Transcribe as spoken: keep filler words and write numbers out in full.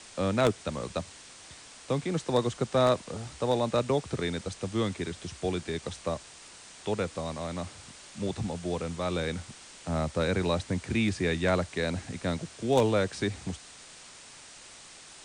ö, näyttämöltä. Tämä on kiinnostavaa, koska tämä, tavallaan tämä doktriini tästä vyönkiristyspolitiikasta todetaan aina muutaman vuoden välein ää, tai erilaisten kriisien jälkeen ikään kuin kuolleeksi. Musta